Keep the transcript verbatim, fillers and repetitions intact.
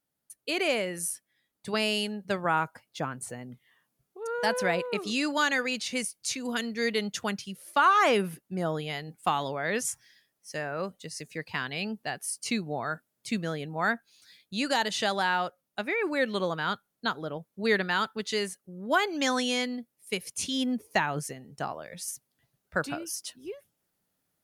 It is Dwayne The Rock Johnson. Woo! That's right. If you want to reach his two hundred twenty-five million followers, so just if you're counting, that's two more, two million more, you got to shell out a very weird little amount, not little, weird amount, which is one million fifteen thousand dollars per Do post. You